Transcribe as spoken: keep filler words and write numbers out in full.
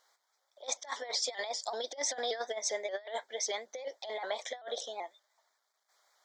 Estas versiones omiten sonidos de encendedores presentes en la mezcla original.